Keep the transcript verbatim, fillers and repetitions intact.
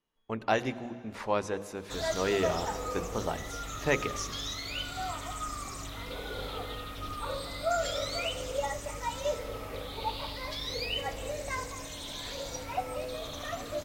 Und all die guten Vorsätze fürs neue Jahr sind bereits vergessen.